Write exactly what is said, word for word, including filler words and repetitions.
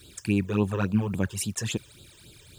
byl v lednu dva tisíce šestnáct